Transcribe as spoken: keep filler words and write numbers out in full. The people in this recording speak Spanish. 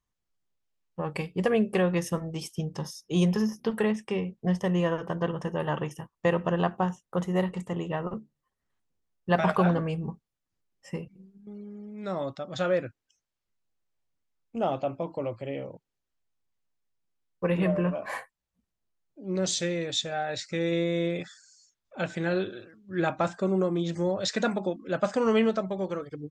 Ok, yo también creo que son distintos. Y entonces tú crees que no está ligado tanto al concepto de la risa, pero para la paz, ¿consideras que está ligado? La paz ¿Para con uno paz? mismo. Sí. Mm, No, ta- o sea, a ver, no, tampoco lo creo, Por la ejemplo, verdad. No sé, o sea, es que al final la paz con uno mismo, es que tampoco, la paz con uno mismo tampoco creo que